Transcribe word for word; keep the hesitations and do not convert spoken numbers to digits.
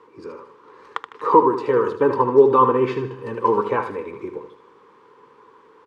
He's a Cobra terrorist bent on world domination and over-caffeinating people.